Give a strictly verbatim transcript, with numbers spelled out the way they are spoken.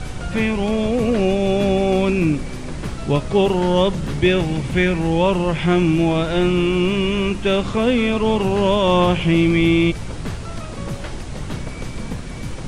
وقل رب اغفر وارحم وأنت خير الراحمين.